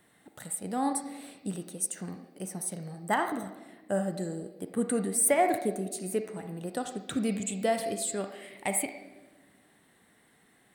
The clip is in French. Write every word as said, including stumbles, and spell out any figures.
précédente, il est question essentiellement d'arbres, euh, de, des poteaux de cèdre qui étaient utilisés pour allumer les torches. Le tout début du D A F est sur assez